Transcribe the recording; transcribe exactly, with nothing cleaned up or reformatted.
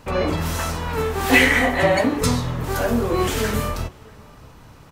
And I'm going to